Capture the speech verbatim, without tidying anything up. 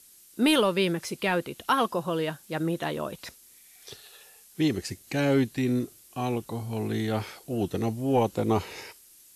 Milloin viimeksi käytit alkoholia ja mitä joit? Viimeksi käytin alkoholia uutena vuotena